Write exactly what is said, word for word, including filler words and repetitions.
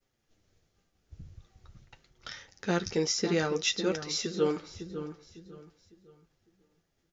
каркин сериал четвертый сезон